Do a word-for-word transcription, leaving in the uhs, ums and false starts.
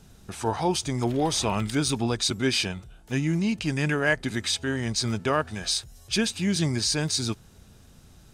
for hosting the Warsaw Invisible exhibition, a unique and interactive experience in the darkness, just using the senses of